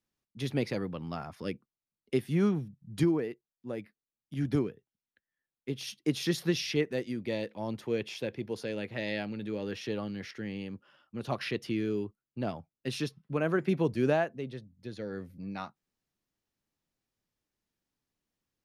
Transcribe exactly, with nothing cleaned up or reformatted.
just makes everyone laugh. Like, if you do it, like, you do it. It's it's just the shit that you get on Twitch that people say, like, hey, I'm gonna do all this shit on your stream. I'm gonna talk shit to you. No, it's just whenever people do that, they just deserve not